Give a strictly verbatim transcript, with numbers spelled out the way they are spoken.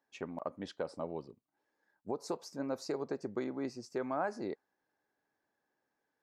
чем от мешка с навозом. Вот, собственно, все вот эти боевые системы Азии,